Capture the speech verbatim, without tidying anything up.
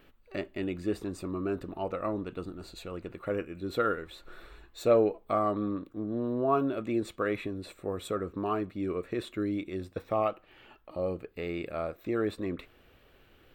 an existence and momentum all their own that doesn't necessarily get the credit it deserves. So um, one of the inspirations for sort of my view of history is the thought of a uh, theorist named